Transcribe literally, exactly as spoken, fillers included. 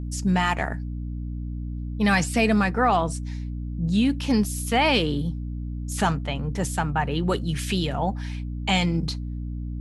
matter. You know, I say to my girls, you can say something to somebody, what you feel, and